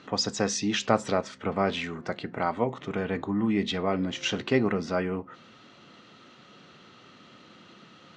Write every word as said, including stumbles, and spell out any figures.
Po secesji Staatsrat wprowadził takie prawo, które reguluje działalność wszelkiego rodzaju